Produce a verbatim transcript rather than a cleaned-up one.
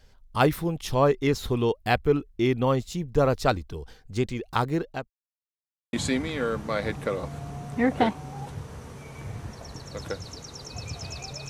IPhone ছয় S হল Apple এ নয় চিপ দ্বারা চালিত, যেটির আগের You see me or my head cut off? You're okay. Okay.